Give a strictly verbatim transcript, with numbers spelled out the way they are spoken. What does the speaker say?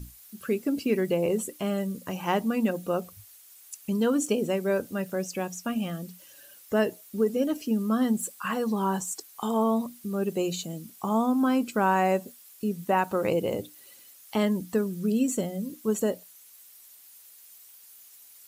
pre-computer days, and I had my notebook. In those days, I wrote my first drafts by hand, but within a few months, I lost all motivation. All my drive evaporated. And the reason was that